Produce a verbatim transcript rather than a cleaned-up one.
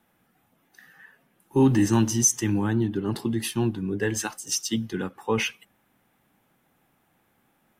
Au des indices témoignent de l'introduction de modèles artistiques de l'approche hellènique.